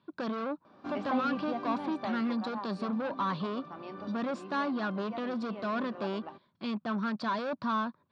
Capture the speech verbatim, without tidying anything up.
करियो त तव्हां खे कॉफ़ी ठाहिण जो तजुर्बो आहे, बरिस्ता या वेटर जे तौर ते, ऐं तव्हां चाहियो था